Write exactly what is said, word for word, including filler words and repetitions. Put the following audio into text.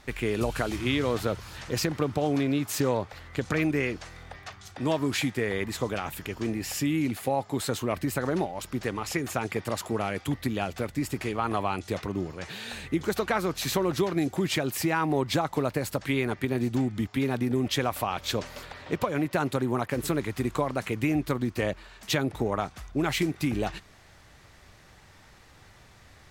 che Local Heroes è sempre un po' un inizio che prende nuove uscite discografiche, quindi sì, il focus sull'artista che abbiamo ospite, ma senza anche trascurare tutti gli altri artisti che vanno avanti a produrre. In questo caso ci sono giorni in cui ci alziamo già con la testa piena, piena di dubbi, piena di non ce la faccio, e poi ogni tanto arriva una canzone che ti ricorda che dentro di te c'è ancora una scintilla.